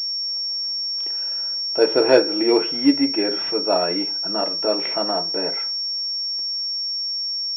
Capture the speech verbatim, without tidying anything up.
Daeth yr heddlu o hyd i gyrff y ddau yn ardal Llanaber.